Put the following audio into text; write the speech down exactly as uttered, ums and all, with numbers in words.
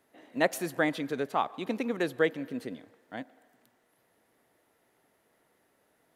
Next is branching to the top. You can think of it as break and continue, right?